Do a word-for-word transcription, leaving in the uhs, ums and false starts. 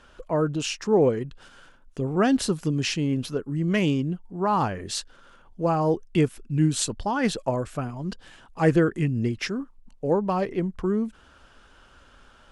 are destroyed, the rents of the machines that remain rise, while if new supplies are found, either in nature or by improved